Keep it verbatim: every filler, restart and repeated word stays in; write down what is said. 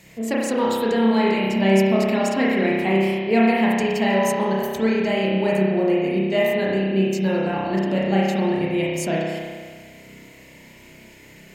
Thanks ever so much for downloading today's podcast. Hope you're okay. We are going to have details on a three-day weather warning that you definitely need to know about a little bit later on in the episode.